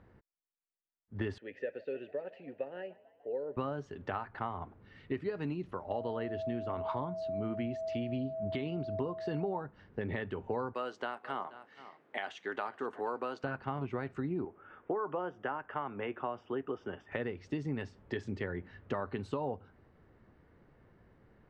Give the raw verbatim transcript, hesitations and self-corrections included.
This week's episode is brought to you by Horror Buzz dot com. If you have a need for all the latest news on haunts, movies, T V, games, books, and more, then head to Horror Buzz dot com. Ask your doctor if Horror Buzz dot com is right for you. Horror Buzz dot com may cause sleeplessness, headaches, dizziness, dysentery, darkened soul,